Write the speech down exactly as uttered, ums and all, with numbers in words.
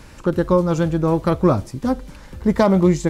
Na przykład jako narzędzie do kalkulacji, tak? Klikamy guziczek